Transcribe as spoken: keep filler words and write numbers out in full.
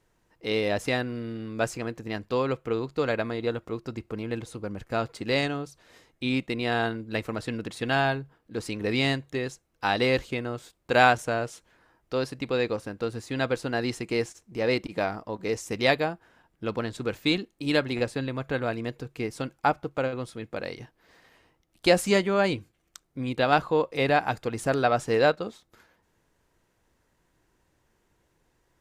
Eh, hacían, básicamente tenían todos los productos, la gran mayoría de los productos disponibles en los supermercados chilenos y tenían la información nutricional, los ingredientes, alérgenos, trazas, todo ese tipo de cosas. Entonces, si una persona dice que es diabética o que es celíaca, lo pone en su perfil y la aplicación le muestra los alimentos que son aptos para consumir para ella. ¿Qué hacía yo ahí? Mi trabajo era actualizar la base de datos.